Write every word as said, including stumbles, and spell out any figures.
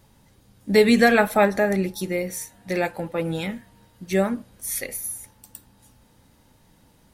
Debido a la falta de liquidez de la compañía, John Ces.